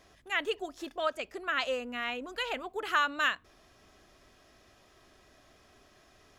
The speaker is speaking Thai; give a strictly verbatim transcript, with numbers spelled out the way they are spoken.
งานที่กูคิดโปรเจกต์ขึ้นมาเองไงมึงก็เห็นว่ากูทำอ่ะ